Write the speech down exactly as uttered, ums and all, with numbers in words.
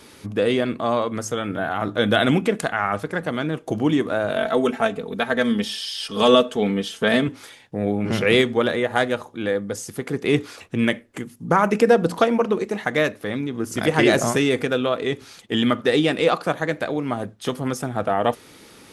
مبدئيا اه مثلا على- ده انا ممكن ك- على فكره كمان القبول يبقى اول حاجه، وده حاجه مش غلط ومش فاهم ومش م- عيب ولا اي حاجه، خ- ل- بس فكره ايه، انك بعد كده بتقيم برضو بقيه الحاجات، فاهمني؟ بس في حاجه اكيد اه. اساسيه كده اللي هو ايه، اللي مبدئيا ايه اكتر حاجه انت اول ما هتشوفها مثلا هتعرف